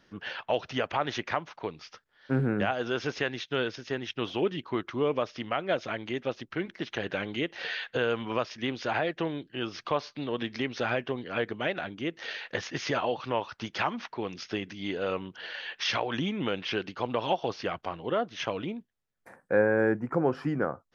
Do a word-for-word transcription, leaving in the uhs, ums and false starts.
auch die japanische Kampfkunst. Mhm. Ja, also es ist ja nicht nur, es ist ja nicht nur so die Kultur, was die Mangas angeht, was die Pünktlichkeit angeht, ähm, was die Lebenserhaltung, Kosten oder die Lebenserhaltung allgemein angeht. Es ist ja auch noch die Kampfkunst, die, die ähm, Shaolin-Mönche, die kommen doch auch aus Japan, oder? Die Shaolin? Äh, die kommen aus China.